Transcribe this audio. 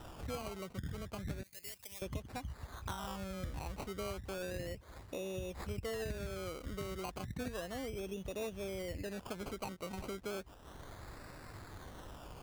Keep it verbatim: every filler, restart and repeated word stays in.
Sí, los espinos tanto de exterior como de costa han, han sido pues, eh, fruto de, de, del atractivo, ¿no? Y del interés de, de nuestros visitantes, así que